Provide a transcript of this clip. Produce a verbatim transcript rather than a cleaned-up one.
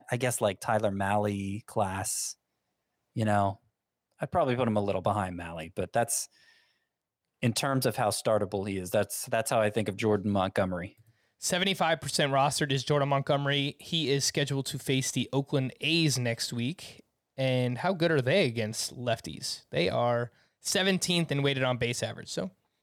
I guess like Tyler Malley class, you know, I'd probably put him a little behind Malley, but that's in terms of how startable he is. That's that's how I think of Jordan Montgomery. seventy-five percent rostered is Jordan Montgomery. He is scheduled to face the Oakland A's next week. And how good are they against lefties? They are seventeenth in weighted on base average. So